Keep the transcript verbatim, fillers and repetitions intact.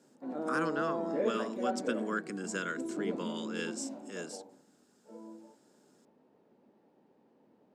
I don't know. Well, what's been working is that our three ball is is